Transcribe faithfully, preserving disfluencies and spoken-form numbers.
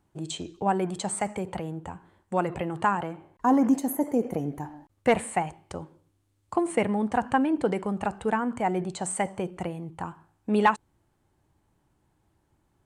o alle diciassette e trenta? Vuole prenotare? Alle diciassette e trenta. Perfetto. Confermo un trattamento decontratturante alle diciassette e trenta. Mi lascia